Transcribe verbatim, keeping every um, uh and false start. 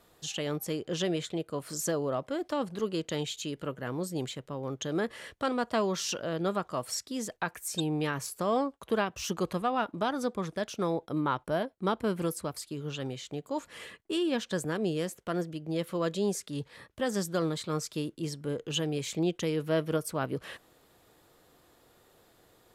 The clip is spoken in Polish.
zrzeszającej rzemieślników z Europy, to w drugiej części programu z nim się połączymy. Pan Mateusz Nowakowski z akcji Miasto, która przygotowała bardzo pożyteczną mapę, mapę wrocławskich rzemieślników i jeszcze z nami jest pan Zbigniew Ładziński, prezes Dolnośląskiej Izby Rzemieślniczej we Wrocławiu.